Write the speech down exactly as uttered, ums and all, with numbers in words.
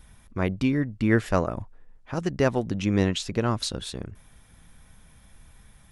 My dear, dear fellow, how the devil did you manage to get off so soon?